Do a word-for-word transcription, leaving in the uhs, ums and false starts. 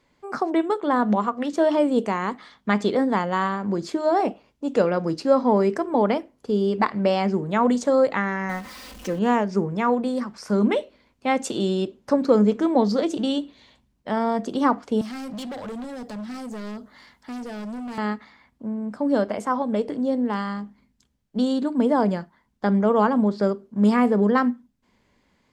Không đến mức là bỏ học đi chơi hay gì cả, mà chỉ đơn giản là buổi trưa ấy, như kiểu là buổi trưa hồi cấp một ấy thì bạn bè rủ nhau đi chơi à, kiểu như là rủ nhau đi học sớm ấy. Thế là chị thông thường thì cứ một rưỡi chị đi. Ờ, chị đi học thì hai đi bộ đến nơi là tầm hai giờ, hai giờ, nhưng mà ừm, không hiểu tại sao hôm đấy tự nhiên là đi lúc mấy giờ nhỉ, tầm đâu đó là một giờ, mười hai giờ bốn lăm.